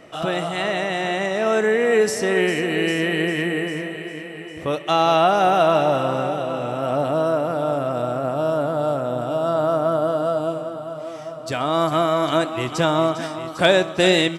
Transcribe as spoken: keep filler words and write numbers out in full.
हैं और सिर्फ आप जहाँ जा खत्म